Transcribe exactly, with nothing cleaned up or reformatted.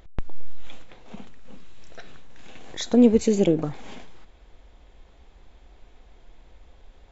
что нибудь из рыбы